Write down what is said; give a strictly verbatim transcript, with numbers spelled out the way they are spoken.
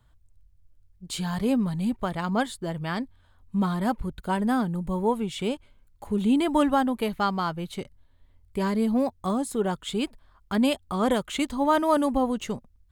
જ્યારે મને પરામર્શ દરમિયાન મારા ભૂતકાળના અનુભવો વિશે ખુલીને બોલવાનું કહેવામાં આવે છે, ત્યારે હું અસુરક્ષિત અને અરક્ષિત હોવાનું અનુભવું છું.